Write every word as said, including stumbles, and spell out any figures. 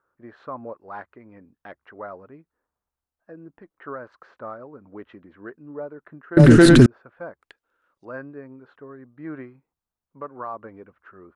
It is somewhat lacking in actuality, and the picturesque style in which it is written rather contributes to this effect, lending the story beauty, but robbing it of truth.